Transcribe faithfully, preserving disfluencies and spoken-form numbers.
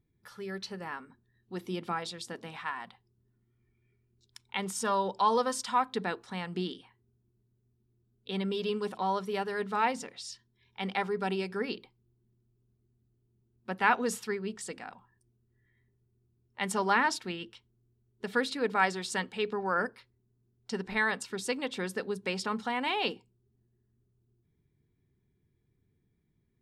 clear to them with the advisors that they had. And so all of us talked about Plan B in a meeting with all of the other advisors, and everybody agreed. But that was three weeks ago. And so last week, the first two advisors sent paperwork to the parents for signatures that was based on Plan A.